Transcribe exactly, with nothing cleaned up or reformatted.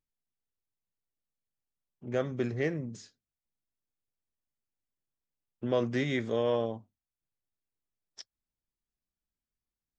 جنب الهند. المالديف اه.